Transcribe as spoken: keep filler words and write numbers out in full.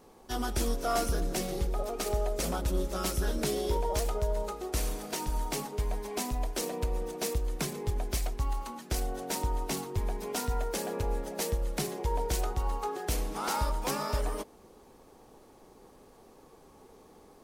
I'm a two thousand eight. I'm a two thousand eight.